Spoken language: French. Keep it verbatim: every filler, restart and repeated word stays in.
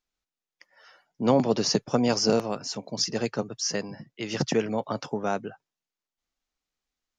Nombre de ses premières œuvres sont considérées comme obscènes et virtuellement introuvables.